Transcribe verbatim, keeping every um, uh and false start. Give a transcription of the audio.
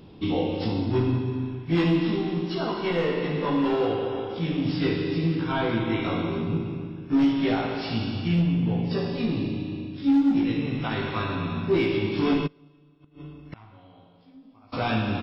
无自问，原主照起电动路，金色展开地球轮，累夹千金莫接应，今年大凡贵如尊。南无金华山。